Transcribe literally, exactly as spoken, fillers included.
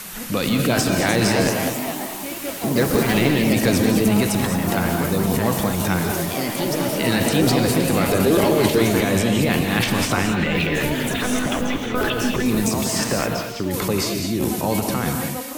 But you've got some guys that they're putting their name in because maybe they didn't get some playing time, or they want more playing time. And a team's going to think about that. They're always bringing guys in. You got National Signing Day here. Bringing in some studs to replace you all the time.